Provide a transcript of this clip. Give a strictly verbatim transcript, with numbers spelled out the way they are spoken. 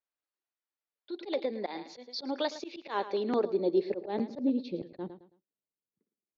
Tutte le tendenze sono classificate in ordine di frequenza di ricerca.